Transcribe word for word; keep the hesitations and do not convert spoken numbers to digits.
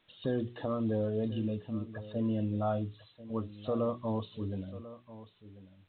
third calendar regulating Athenian lives was solar or seasonal.